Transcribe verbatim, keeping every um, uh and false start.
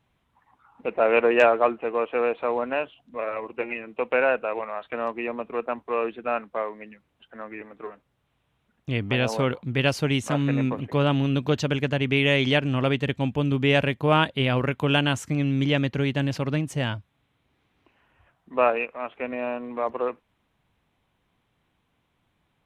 eta gero ja galtzeko zebe zauenez, ba, urten ginen topera, eta, bueno, azkeneko kilometruetan proba bizetan pagun ginen, azkeneko kilometruen. E, beraz, or, beraz hori izango da munduko txapelketari begira hilar nola baitere konpondu beharrekoa, e, aurreko lan azken mila metroetan ez ordaintzea? Bai, azkenean, ba, pro...